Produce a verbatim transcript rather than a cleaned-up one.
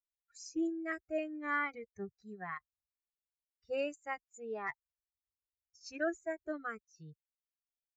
不審な点があるときは、警察や城里町、